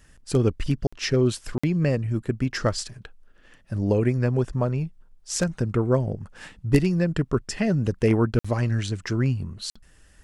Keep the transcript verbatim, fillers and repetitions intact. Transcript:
So the people chose three men who could be trusted, and loading them with money, sent them to Rome, bidding them to pretend that they were diviners of dreams.